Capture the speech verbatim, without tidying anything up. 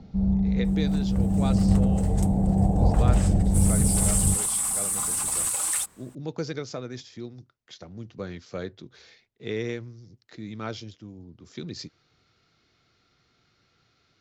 é apenas ou quase só puzzlar e buscar esses mas realmente é assim. Uma coisa engraçada deste filme, que está muito bem feito, é que imagens do, do filme, sim,